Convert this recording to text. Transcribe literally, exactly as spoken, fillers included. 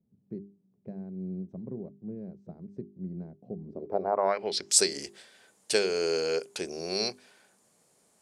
ปิดการสำรวจเมื่อสามสิบมีนาคมสองพันห้าร้อยหกสิบสี่เจอถึง